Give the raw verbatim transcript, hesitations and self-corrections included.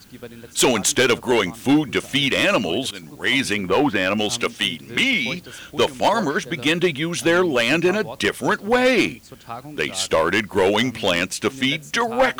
So instead of growing food to feed animals and raising those animals to feed me, the farmers began to use their land in a different way. They started growing plants to feed directly